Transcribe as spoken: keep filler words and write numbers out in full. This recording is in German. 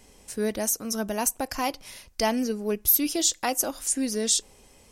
für dass unsere Belastbarkeit dann sowohl psychisch als auch physisch